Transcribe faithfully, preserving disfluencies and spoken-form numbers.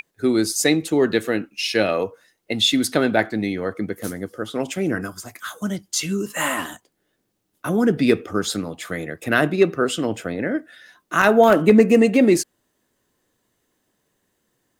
who was same tour, different show. And she was coming back to New York and becoming a personal trainer. And I was like, I want to do that. I want to be a personal trainer. Can I be a personal trainer? I want, gimme, gimme, gimme.